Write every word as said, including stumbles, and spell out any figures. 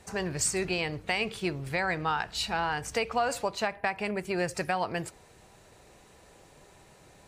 Vousoughian, thank you very much. Uh, stay close. We'll check back in with you as developments